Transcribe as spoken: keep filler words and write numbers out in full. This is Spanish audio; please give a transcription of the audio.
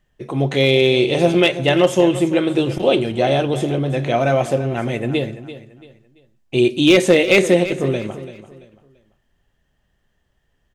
Como que esas me- ya no son simplemente un sueño, ya hay algo simplemente que ahora va a ser una meta, ¿entiendes? Y, y ese, ese es el problema.